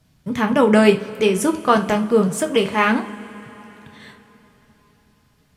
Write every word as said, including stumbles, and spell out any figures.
những tháng đầu đời để giúp con tăng cường sức đề kháng.